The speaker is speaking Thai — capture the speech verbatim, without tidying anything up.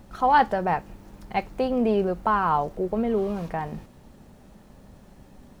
เขาอาจจะแบบ acting ดีหรือเปล่ากูก็ไม่รู้เหมือนกัน